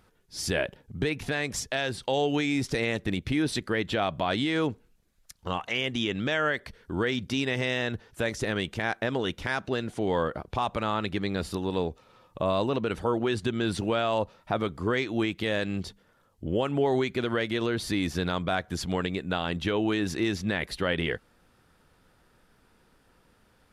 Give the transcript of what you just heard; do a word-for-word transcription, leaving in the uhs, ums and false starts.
set. Big thanks, as always, to Anthony Pusick. Great job by you. Uh, Andy and Merrick, Ray Dinahan. Thanks to Emily, Ka- Emily Kaplan for popping on and giving us a little, uh, a little bit of her wisdom as well. Have a great weekend. One more week of the regular season. I'm back this morning at nine. Joe Wiz is next right here.